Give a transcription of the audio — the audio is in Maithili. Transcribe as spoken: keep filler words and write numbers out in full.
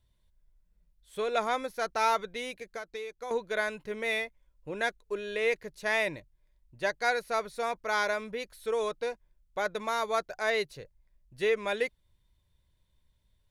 सोलहम शताब्दीक कतेकहु ग्रन्थमे हुनक उल्लेख छनि, जकर सबसँ प्रारम्भिक स्रोत पद्मावत अछि, जे मलिक काफूरक रचना अछि।